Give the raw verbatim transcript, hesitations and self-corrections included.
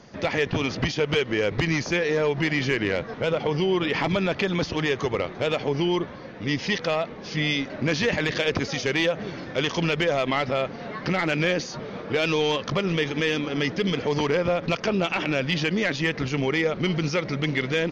تحيا تونس بشبابها بنسائها وبرجالها. هذا حضور يحملنا كل مسؤولية كبرى، هذا حضور لثقة في نجاح اللقاءات الاستشارية اللي قمنا بها. معناتها قنعنا الناس، لأنه قبل ما يتم الحضور هذا نقلنا احنا لجميع جهات الجمهورية من بنزرت البنقردان